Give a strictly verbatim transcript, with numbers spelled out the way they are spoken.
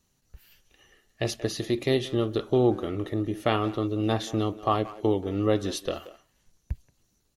A specification of the organ can be found on the National Pipe Organ Register.